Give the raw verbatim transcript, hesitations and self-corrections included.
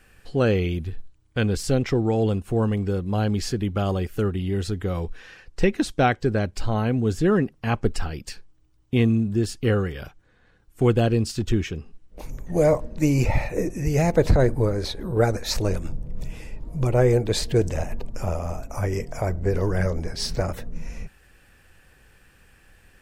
played an essential role in forming the Miami City Ballet thirty years ago. Take us back to that time. Was there an appetite in this area for that institution? Well, the the appetite was rather slim, but I understood that. Uh, I, I've been around this stuff.